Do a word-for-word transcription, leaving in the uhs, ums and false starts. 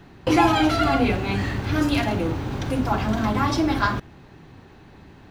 ได้ค่ะเดี๋ยวไงถ้ามีอะไรเดี๋ยวติดต่อทางไลน์ได้ใช่ไหมคะ